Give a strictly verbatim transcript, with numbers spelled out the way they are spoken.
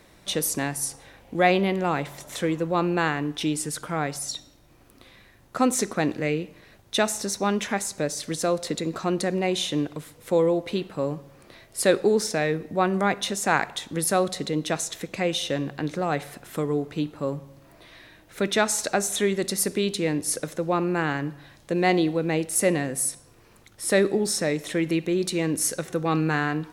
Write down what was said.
righteousness reign in life through the one man, Jesus Christ. Consequently, just as one trespass resulted in condemnation of, for all people, so also one righteous act resulted in justification and life for all people. For just as through the disobedience of the one man the many were made sinners, so also through the obedience of the one man